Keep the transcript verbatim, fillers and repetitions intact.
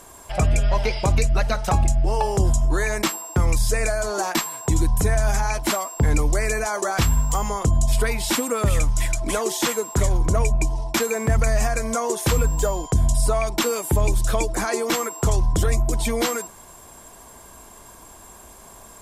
Talk it, walk it, walk it like I talk it. Whoa, real n***, I don't say that a lot. You can tell how I talk and the way that I rock. I'm a straight shooter, no sugarcoat, no sugar, never had a nose full of dough. It's all good, folks. Coke, how you wanna cope? Drink what you wanna.